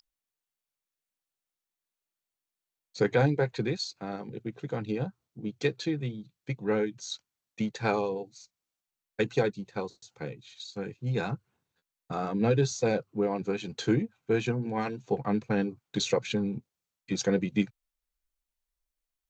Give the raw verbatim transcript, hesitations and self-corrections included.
So going back to this, um, if we click on here, we get to the Big Roads details, A P I details page. So here, um, notice that we're on version two. Version one for unplanned disruption is going to be